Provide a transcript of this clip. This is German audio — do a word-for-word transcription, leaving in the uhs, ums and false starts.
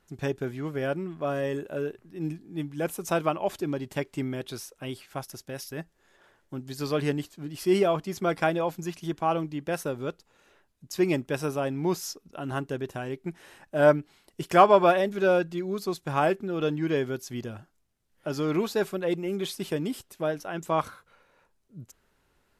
ein Pay-Per-View werden, weil äh, in, in letzter Zeit waren oft immer die Tag-Team-Matches eigentlich fast das Beste. Und wieso soll hier nicht, ich sehe hier auch diesmal keine offensichtliche Paarung, die besser wird, zwingend besser sein muss anhand der Beteiligten. Ähm, ich glaube aber, entweder die Usos behalten oder New Day wird's wieder. Also Rusev und Aiden English sicher nicht, weil es einfach